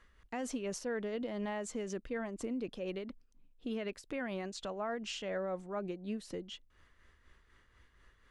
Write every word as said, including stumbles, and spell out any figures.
As he asserted, and as his appearance indicated, he had experienced a large share of rugged usage.